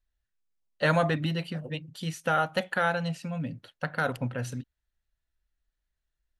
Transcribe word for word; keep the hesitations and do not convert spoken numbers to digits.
É uma bebida que, vem- que está até cara nesse momento. Tá caro comprar essa bebida.